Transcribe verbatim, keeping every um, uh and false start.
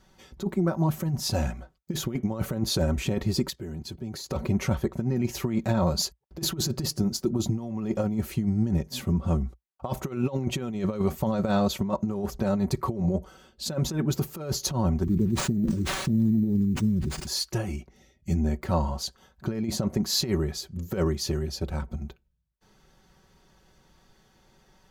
Talking about my friend Sam. This week my friend Sam shared his experience of being stuck in traffic for nearly three hours. This was a distance that was normally only a few minutes from home. After a long journey of over five hours from up north down into Cornwall, Sam said it was the first time that he'd ever seen a fine warning drivers to stay in their cars. Clearly something serious, very serious had happened.